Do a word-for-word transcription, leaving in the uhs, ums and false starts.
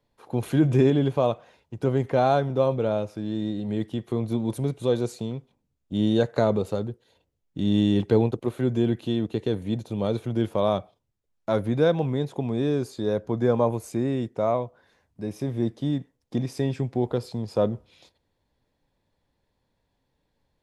com o filho dele, ele fala, então vem cá e me dá um abraço. E, e meio que foi um dos últimos episódios assim, e acaba, sabe? E ele pergunta pro filho dele o que, o que é que é vida e tudo mais, o filho dele fala, ah, a vida é momentos como esse, é poder amar você e tal. Daí você vê que, que ele sente um pouco assim, sabe?